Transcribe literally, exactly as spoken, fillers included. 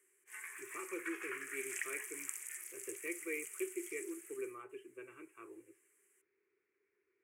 Die Fachversuche hingegen zeigten, dass der Segway prinzipiell unproblematisch in seiner Handhabung ist.